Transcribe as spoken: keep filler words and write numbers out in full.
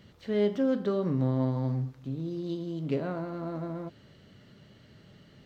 Vedo domov, díga.